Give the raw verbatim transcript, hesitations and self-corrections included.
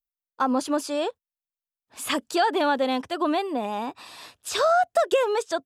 あ、もしもし、さっきは電話出なくてごめんね。ちょっとゲームしちゃっ